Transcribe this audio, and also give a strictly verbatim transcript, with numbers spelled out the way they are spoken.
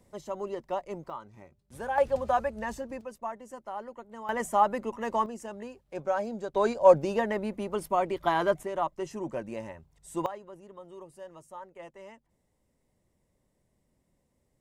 शमूलियत का इम्कान है। ज़राई के मुताबिक नेशनल पीपल्स पार्टी से ताल्लुक रखने वाले साबिक रुकने कौमी असम्बली इब्राहिम जतोई और दीगर ने भी पीपल्स पार्टी क़यादत से राब्ते शुरू कर दिए हैं। सूबाई वजीर मंजूर हुसैन वसान कहते हैं